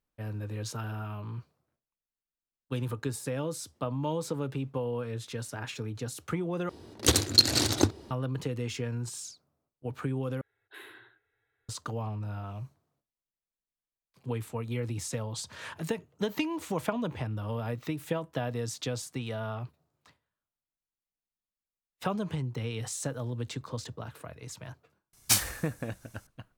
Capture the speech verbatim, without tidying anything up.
and there's um waiting for good sales, but most of the people is just actually just pre-order unlimited editions or pre-order. Just go on uh wait for yearly sales. I think the thing for Fountain Pen though, I think felt that is just the uh Fountain Pen Day is set a little bit too close to Black Fridays, man.